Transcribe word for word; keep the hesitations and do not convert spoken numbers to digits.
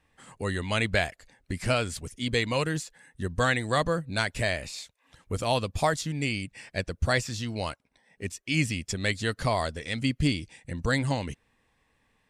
or your money back. Because with eBay Motors, you're burning rubber, not cash. With all the parts you need at the prices you want, it's easy to make your car the M V P and bring home